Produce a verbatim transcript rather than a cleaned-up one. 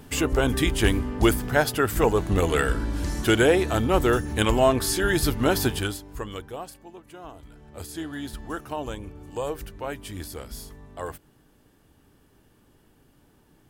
Worship and teaching with Pastor Philip Miller. Today, another in a long series of messages from the Gospel of John, a series we're calling Loved by Jesus. Our